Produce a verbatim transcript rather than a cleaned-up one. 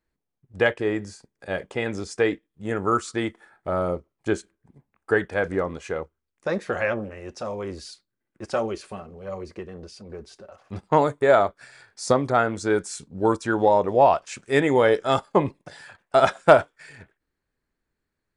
decades at Kansas State University. Uh, just great to have you on the show. Thanks for having me. It's always it's always fun. We always get into some good stuff. Oh yeah, sometimes it's worth your while to watch. Anyway, um, uh,